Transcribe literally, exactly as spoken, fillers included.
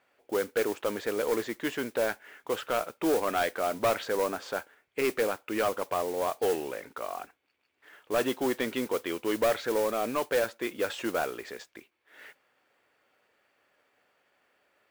Joukkueen perustamiselle olisi kysyntää, koska tuohon aikaan Barcelonassa ei pelattu jalkapalloa ollenkaan. Laji kuitenkin kotiutui Barcelonaan nopeasti ja syvällisesti.